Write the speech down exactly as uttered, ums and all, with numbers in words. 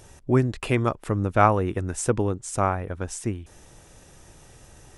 Wind came up from the valley in the sibilant sigh of a sea.